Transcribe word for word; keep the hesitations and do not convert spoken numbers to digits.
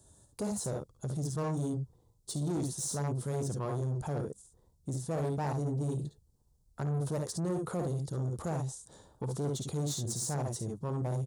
get-up of his volume, to use the slang phrase of our young poets, is very bad indeed, and reflects no credit on the press of the Education Society of Bombay.